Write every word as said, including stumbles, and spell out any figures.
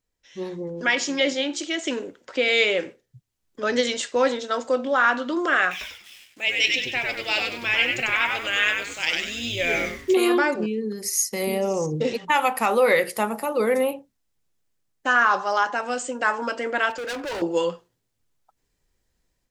Uhum. Mas tinha gente que, assim, porque onde a gente ficou, a gente não ficou do lado do mar. Mas aí quem tava do lado do mar entrava na água, saía. Meu Deus do céu. E tava calor? Que tava calor, né? Tava, lá tava assim, dava uma temperatura boa.